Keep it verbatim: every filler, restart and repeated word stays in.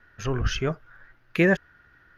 resolució queda